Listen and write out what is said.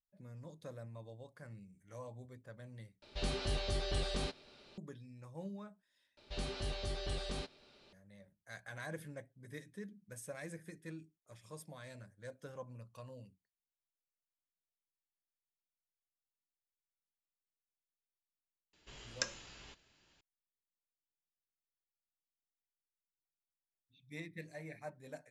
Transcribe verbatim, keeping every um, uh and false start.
من النقطة لما باباه كان اللي هو أبوه بالتبني، بإن هو يعني أ- أنا عارف إنك بتقتل، بس أنا عايزك تقتل أشخاص معينة اللي هي بتهرب من القانون. بالظبط. مش بيقتل أي حد، لأ.